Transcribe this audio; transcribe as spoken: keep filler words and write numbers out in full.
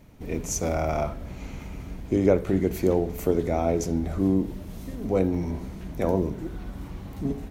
It's uh, you got a pretty good feel for the guys and who, when you know,